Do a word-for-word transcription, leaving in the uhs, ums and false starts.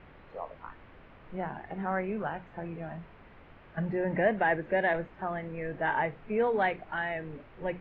do all the time. Yeah, and how are you, Lex? How are you doing? I'm doing good. Vibe is good. I was telling you that I feel like I'm like